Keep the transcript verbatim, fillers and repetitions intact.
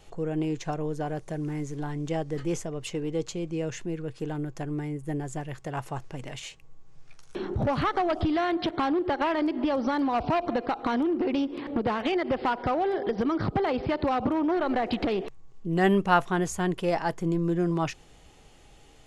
کورنۍ چارو وزارت ترمنځ لانجه د دې سبب شوې ده چې د یو شمېر وکیلانو ترمنځ د نظر اختلافات پیدا شي. خو هغه وکیلان چې قانون ته غاړه نږدي او ځان موافق د قانون ګڼي نو د هغې نه دفاع کول زموږ خپل حیثیت او ابرو نور هم راټیټوي. نن په افغانستان کې اته نیم میلیون ماشومان